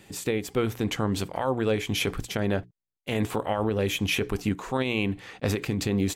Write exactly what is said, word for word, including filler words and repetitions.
States, both in terms of our relationship with China and for our relationship with Ukraine as it continues